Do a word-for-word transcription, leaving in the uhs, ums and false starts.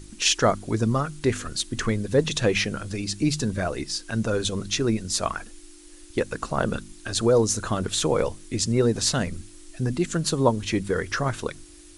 which struck with a marked difference between the vegetation of these eastern valleys and those on the Chilean side. Yet the climate, as well as the kind of soil, is nearly the same, and the difference of longitude very trifling,